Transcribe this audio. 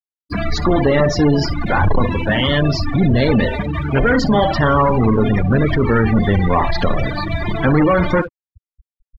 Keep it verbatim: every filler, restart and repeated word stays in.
School dances, battle of the bands, you name it. In a very small town, we're living a miniature version of being rock stars. And we learned first